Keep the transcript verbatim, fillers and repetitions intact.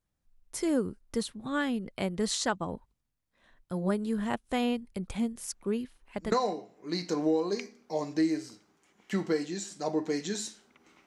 two. The swine and the shovel. And when you have feigned intense grief at the... No, little Wally, on these two pages, double pages,